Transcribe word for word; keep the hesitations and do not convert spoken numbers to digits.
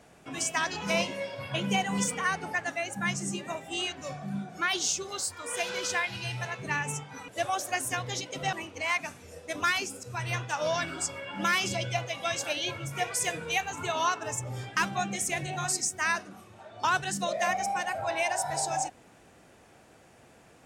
O Estado tem em ter um Estado cada vez mais desenvolvido, mais justo, sem deixar ninguém para trás. Demonstração que a gente vê na entrega de mais de quarenta ônibus, mais de oitenta e dois veículos, temos centenas de obras acontecendo em nosso Estado, obras voltadas para acolher as pessoas